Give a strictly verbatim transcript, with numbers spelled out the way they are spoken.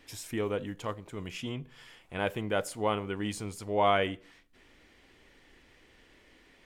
just feel that you're talking to a machine. And I think that's one of the reasons why